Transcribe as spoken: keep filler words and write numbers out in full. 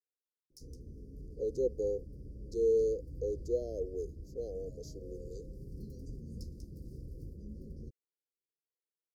Ọjọ́bọ̀ jẹ́ ọjọ́ ààwẹ̀ fún àwọn Mùsùlùmí.